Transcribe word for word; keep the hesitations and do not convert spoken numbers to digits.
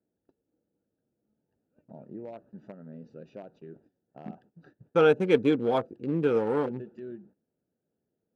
Oh, you walked in front of me, so I shot you. Uh, but I think a dude walked into the room. The dude